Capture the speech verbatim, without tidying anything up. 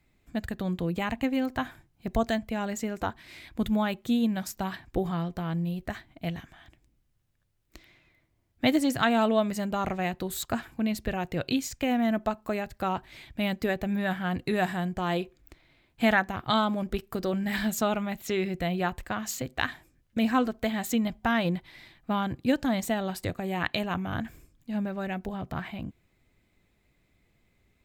jotka tuntuu järkeviltä ja potentiaalisilta, mutta mua ei kiinnosta puhaltaa niitä elämään. Meitä siis ajaa luomisen tarve ja tuska. Kun inspiraatio iskee, meidän on pakko jatkaa meidän työtä myöhään yöhön tai herätä aamun pikkutunneilla sormet syyhyten jatkaa sitä. Me ei haluta tehdä sinne päin, vaan jotain sellaista, joka jää elämään, johon me voidaan puhaltaa henkeä.